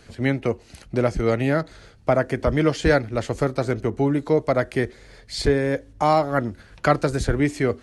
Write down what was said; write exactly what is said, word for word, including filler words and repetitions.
conocimiento de la ciudadanía, para que también lo sean las ofertas de empleo público, para que se hagan cartas de servicio